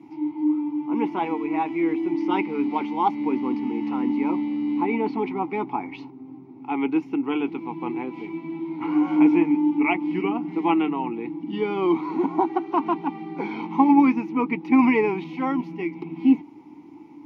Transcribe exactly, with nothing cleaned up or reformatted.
I'm deciding what we have here is some psycho who's watched Lost Boys one too many times, yo. How do you know so much about vampires? I'm a distant relative of Van Helsing. As in Dracula, the one and only. Yo. Homeboys are smoking too many of those sherm sticks. He's